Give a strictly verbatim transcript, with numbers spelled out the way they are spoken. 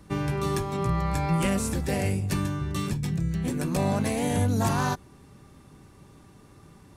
Yesterday, in the morning light.